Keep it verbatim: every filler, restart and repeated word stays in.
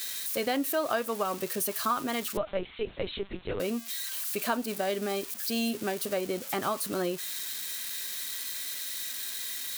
They then feel overwhelmed because they can't manage what they think they should be doing, become demotivated, and ultimately